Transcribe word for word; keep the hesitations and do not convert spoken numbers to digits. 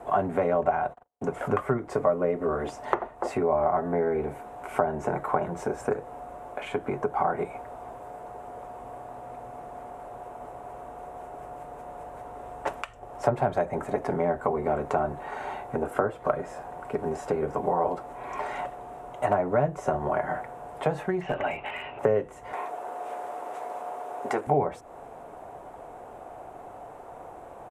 unveil that, the, the fruits of our laborers, to our, our myriad of friends and acquaintances that should be at the party. Sometimes I think that it's a miracle we got it done in the first place, given the state of the world. And I read somewhere, just recently, that divorce